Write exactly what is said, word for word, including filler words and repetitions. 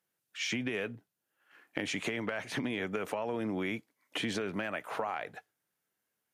She did. And she came back to me the following week. She says, man, I cried.